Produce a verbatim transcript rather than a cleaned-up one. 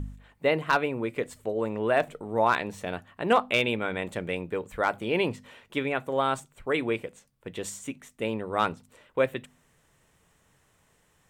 then having wickets falling left, right and centre, and not any momentum being built throughout the innings, giving up the last three wickets for just sixteen runs, where for